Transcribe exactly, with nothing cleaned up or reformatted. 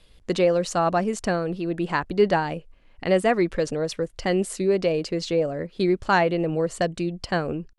The jailer saw by his tone he would be happy to die, and as every prisoner was worth ten sous a day to his jailer, he replied in a more subdued tone,